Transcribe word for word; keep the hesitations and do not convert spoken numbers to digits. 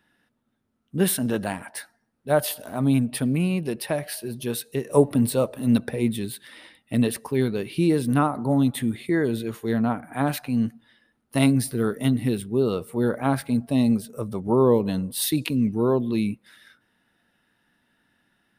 Listen to that. That's, I mean, to me, the text is just, it opens up in the pages, and it's clear that he is not going to hear us if we are not asking things that are in his will. If we're asking things of the world and seeking worldly